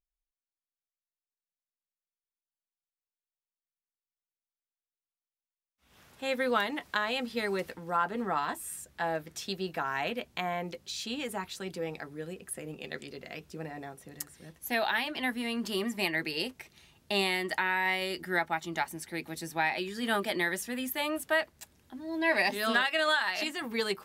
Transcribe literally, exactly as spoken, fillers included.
Hey everyone, I am here with Robin Ross of T V Guide, and she is actually doing a really exciting interview today. Do you want to announce who it is with? So I am interviewing James Van Der Beek, and I grew up watching Dawson's Creek, which is why I usually don't get nervous for these things, but I'm a little nervous, I'm not gonna lie. She's a really